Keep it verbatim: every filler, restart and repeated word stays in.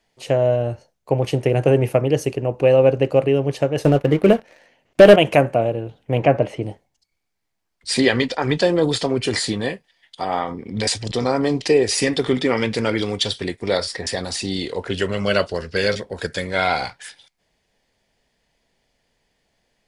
muchas, con muchos integrantes de mi familia, así que no puedo ver de corrido muchas veces una película, pero me encanta ver, me encanta el cine. Sí, a mí, a mí también me gusta mucho el cine. Ah, desafortunadamente, siento que últimamente no ha habido muchas películas que sean así, o que yo me muera por ver, o que tenga